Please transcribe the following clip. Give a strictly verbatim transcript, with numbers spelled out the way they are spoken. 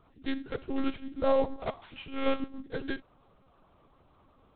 den katholischen Glauben abzuschwören und